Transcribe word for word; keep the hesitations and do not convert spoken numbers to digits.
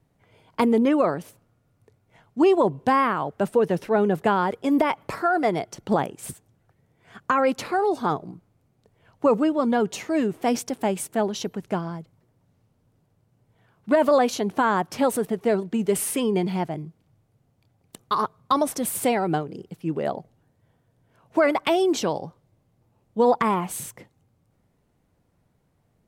and the new earth, we will bow before the throne of God in that permanent place, our eternal home, where we will know true face-to-face fellowship with God. Revelation five tells us that there will be this scene in heaven, uh, almost a ceremony, if you will, where an angel will ask,